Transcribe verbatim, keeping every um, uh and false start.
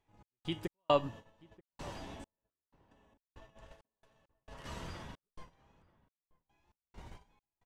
Keep the club.